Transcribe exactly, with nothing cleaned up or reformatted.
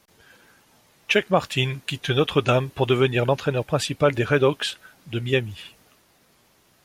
Chuck Martin quitte Notre-Dame pour devenir l'entraîneur principal des Redhawks de Miami.